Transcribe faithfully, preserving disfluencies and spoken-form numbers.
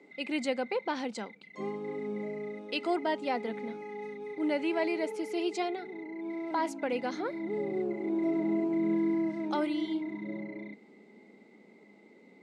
एक जगह पे बाहर जाओगी। एक और बात याद रखना, वो नदी वाली रास्ते से ही जाना, पास पड़ेगा। हाँ, और ये